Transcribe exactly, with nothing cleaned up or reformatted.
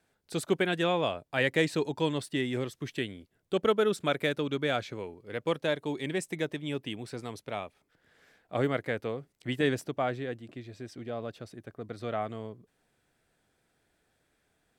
Co skupina dělala a jaké jsou okolnosti jejího rozpuštění? To proberu s Markétou Dobijášovou, reportérkou investigativního týmu Seznam Zpráv. Ahoj Markéto, vítej ve Stopáži a díky, že jsi udělala čas i takhle brzo ráno.